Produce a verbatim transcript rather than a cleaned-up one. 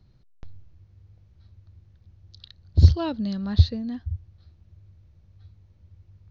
славная машина